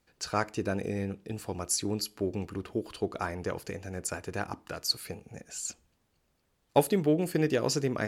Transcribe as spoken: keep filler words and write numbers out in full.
Tragt ihr dann in den Informationsbogen Bluthochdruck ein, der auf der Internetseite der Abda zu finden ist. Auf dem Bogen findet ihr außerdem einen